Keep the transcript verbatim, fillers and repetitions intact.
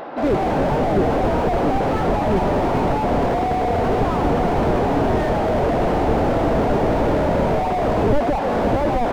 Baca, baca.